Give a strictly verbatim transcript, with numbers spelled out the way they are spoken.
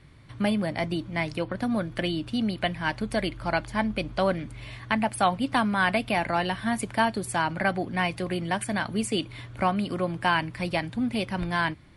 ไม่เหมือนอดีตนายกรัฐมนตรีที่มีปัญหาทุจริตคอร์รัปชันเป็นต้นอันดับสองที่ตามมาได้แก่ร้อยละ ห้าสิบเก้าจุดสาม ระบุนายจุรินทร์ลักษณะวิสิทธิ์เพราะมีอุดมการณ์ขยันทุ่มเททำงาน